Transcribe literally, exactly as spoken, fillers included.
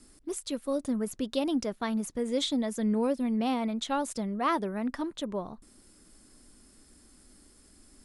Mister Fulton was beginning to find his position as a northern man in Charleston rather uncomfortable.